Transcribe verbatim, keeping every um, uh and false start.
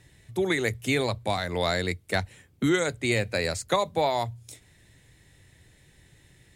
tulille kilpailua, eli Yötietä ja Skapaa.